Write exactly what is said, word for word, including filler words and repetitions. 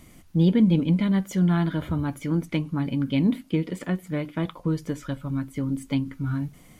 Neben dem Internationalen Reformationsdenkmal in Genf gilt es als weltweit größtes Reformationsdenkmal.